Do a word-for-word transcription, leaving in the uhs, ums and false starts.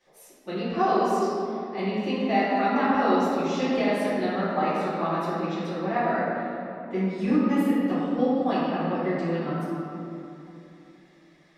When you post and you think that from that post you should get a certain number of likes or comments or patients or whatever, then you miss it the whole point of what you're doing on